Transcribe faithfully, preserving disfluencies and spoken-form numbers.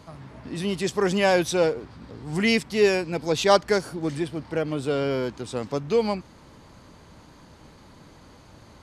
извините, испражняются в лифте, на площадках, вот здесь вот прямо за, это самое, под домом.